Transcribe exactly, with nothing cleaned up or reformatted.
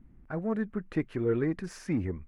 I wanted particularly to see him.